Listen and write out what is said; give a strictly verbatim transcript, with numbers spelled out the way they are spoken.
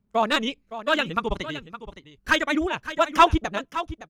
ก่อนหน้านี้ก็ยังเห็นทำตัวปกติดีใครจะไปรู้ล่ะว่าเขาคิดแบบนั้นเขาคิดแบบ